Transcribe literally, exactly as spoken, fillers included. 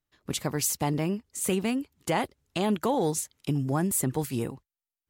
which covers spending, saving, debt, and goals in one simple view.